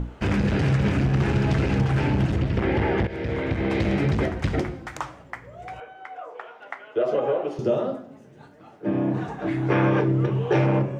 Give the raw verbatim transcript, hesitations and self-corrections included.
Lass mal hören, bist du da?